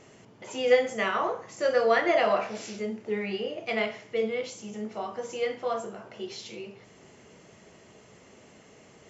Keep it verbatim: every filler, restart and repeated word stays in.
seasons now so the one that I watched was season three and I finished season four cause season four is about pastry